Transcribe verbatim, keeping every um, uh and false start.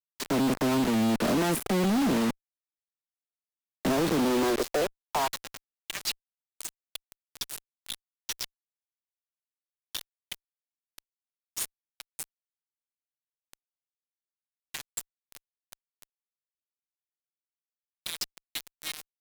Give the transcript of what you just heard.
Sonra falan dönüyordu ama aslında ne oluyor? Öyle normalde şey